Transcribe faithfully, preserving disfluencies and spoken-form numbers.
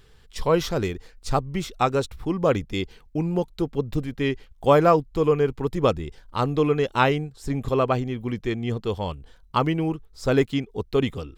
ছয় সালের ছাব্বিশ আগস্ট ফুলবাড়ীতে উন্মুক্ত পদ্ধতিতে কয়লা উত্তোলনের প্রতিবাদে আন্দোলনে আইন শৃঙ্খলা বাহিনীর গুলিতে নিহত হন আমিনুর, সালেকিন ও তরিকুল